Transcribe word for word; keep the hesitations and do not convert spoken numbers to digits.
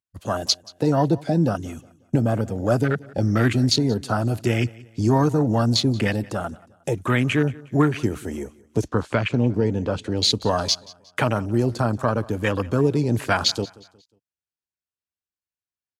Our plants, they all depend on you. No matter the weather, emergency, or time of day, you're the ones who get it done. At Grainger, we're here for you with professional-grade industrial supplies. Count on real-time product availability and fast delivery.